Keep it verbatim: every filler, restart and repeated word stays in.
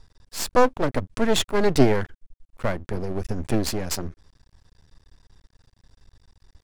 "Spoke like a British grenadier," cried Billy with enthusiasm.